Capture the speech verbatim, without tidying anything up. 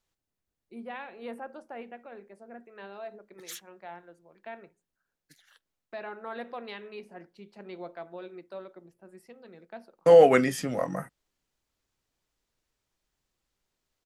Y ya, y esa tostadita con el queso gratinado es lo que me dijeron que eran los volcanes. Pero no le ponían ni salchicha, ni guacamole, ni todo lo que me estás diciendo, ni el caso. No, buenísimo, ama.